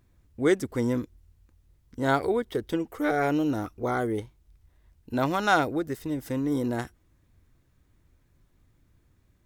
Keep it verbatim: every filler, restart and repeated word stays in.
Woedzi konyim. Nyia ɔretwa tono koraa no na ɔawe. Na hɔn a wodzi finimfin no nyinaa.